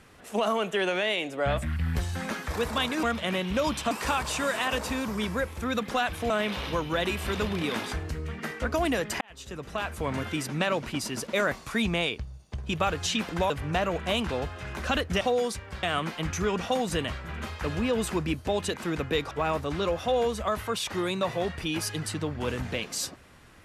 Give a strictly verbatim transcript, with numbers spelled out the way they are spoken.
Flowing through the veins, bro. With my new arm and in no time cocksure attitude, we rip through the platform. We're ready for the wheels. They're going to attach to the platform with these metal pieces Eric pre-made. He bought a cheap log of metal angle, cut it down, holes down, and drilled holes in it. The wheels would be bolted through the big, while the little holes are for screwing the whole piece into the wooden base.